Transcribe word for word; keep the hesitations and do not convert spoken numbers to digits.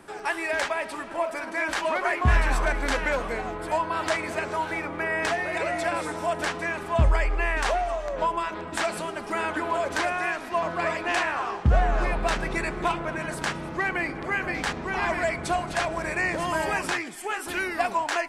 I need everybody to report to the dance floor right now. Just stepped in the building. All my ladies that don't need a man, they got a job, report to the dance floor right now. All my dress on the ground, report to the dance floor right now. We about to get it popping in this. Remy, Remy, Remy. I already told y'all what it is, man. Swizzy, Swizzy. That gon' make